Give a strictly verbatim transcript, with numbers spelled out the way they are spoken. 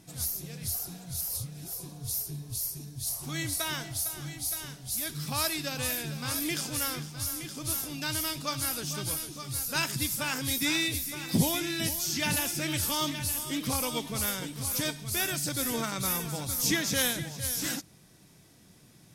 تو این بند یه کاری داره من میخونم، تو به خوندن من کار نداشته باش. وقتی فهمیدی کل جلسه میخوام این کارو بکنن که برسه به روح همه انواع. چیشه؟